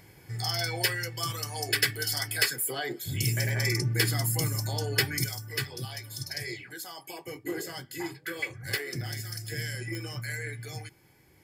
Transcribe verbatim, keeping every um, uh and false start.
I ain't worried about a hoe, bitch, I'm catching flights. Hey, hey, bitch, I'm from the old, we got purple lights. Hey, bitch, I'm popping bricks, I'm geeked up. Hey, nice, yeah, you know, Eric going.